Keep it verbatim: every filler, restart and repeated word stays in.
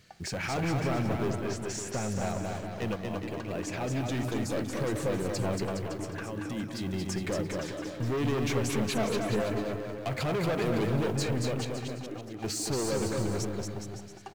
So how do you brand the business to stand out in a marketplace? How do you do things like profile your target audience, and how deep do you need to go? Really interesting chat with Pierre. I kind of went in with not too much, just saw where the conversation